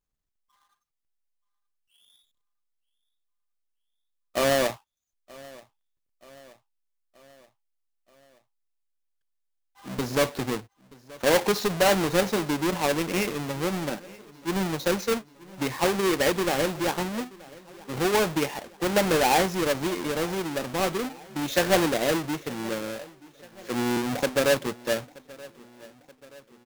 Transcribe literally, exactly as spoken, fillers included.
اه بالظبط كده. فهو قصة بقى المسلسل بيدور حوالين ايه، ان هم طول المسلسل بيحاولوا يبعدوا العيال دي عنه، وهو بيح... كل لما يبقى عايز يرضي يرضي الاربعة دول بيشغل العيال دي في ال... في المخدرات وبتاع.